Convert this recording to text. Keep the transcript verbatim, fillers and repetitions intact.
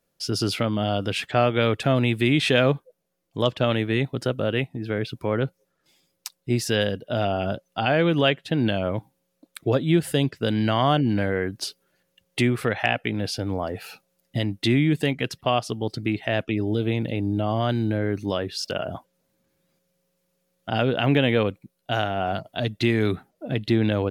This is from uh, the Chicago Tony V show. Love Tony V. What's up, buddy? He's very supportive. He said, uh, I would like to know what you think the non-nerds do for happiness in life. And do you think it's possible to be happy living a non-nerd lifestyle? I, I'm going to go with, uh, I do. I do know what